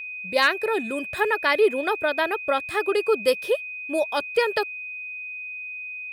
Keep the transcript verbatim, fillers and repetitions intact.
ବ୍ୟାଙ୍କର ଲୁଣ୍ଠନକାରୀ ଋଣ ପ୍ରଦାନ ପ୍ରଥାଗୁଡ଼ିକୁ ଦେଖି ମୁଁ ଅତ୍ୟନ୍ତ